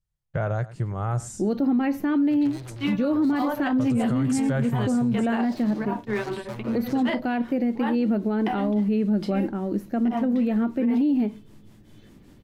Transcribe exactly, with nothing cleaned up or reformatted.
Caraca, que massa. वो तो हमारे सामने है, जो हमारे सामने नहीं है, जिसको हम बुलाना चाहते हैं, उसको हम पुकारते रहते हैं, हे भगवान आओ, हे भगवान आओ। इसका मतलब वो यहाँ पे नहीं है।